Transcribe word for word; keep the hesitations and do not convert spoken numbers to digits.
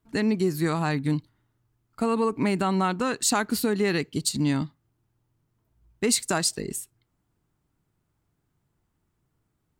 semtlerini geziyor her gün. Kalabalık meydanlarda şarkı söyleyerek geçiniyor. Beşiktaş'tayız.